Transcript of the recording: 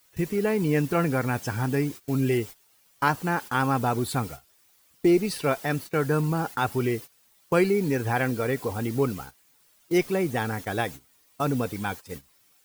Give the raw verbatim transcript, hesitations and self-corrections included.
स्थितिलाई नियन्त्रण गर्न चाहँदै उनले आफ्ना आमाबाबुसँग पेरिस र एम्स्टर्डममा आफूले पहिले निर्धारण गरेको हनिमुनमा एक्लै जानका लागि अनुमति माग्छिन्।